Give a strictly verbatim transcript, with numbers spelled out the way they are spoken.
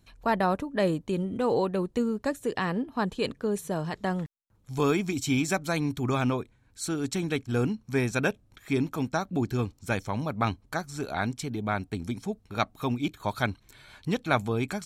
qua đó thúc đẩy tiến độ đầu tư các dự án hoàn thiện cơ sở hạ tầng. Với vị trí giáp ranh thủ đô Hà Nội, sự chênh lệch lớn về giá đất khiến công tác bồi thường, giải phóng mặt bằng các dự án trên địa bàn tỉnh Vĩnh Phúc gặp không ít khó khăn, nhất là với các